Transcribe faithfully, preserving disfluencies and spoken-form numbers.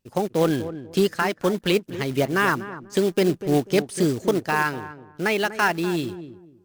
ของตนที่ขายผลผลิตให้เวียดนามซึ่งเป็นผู้เก็บซื้อคนกลางในราคาดี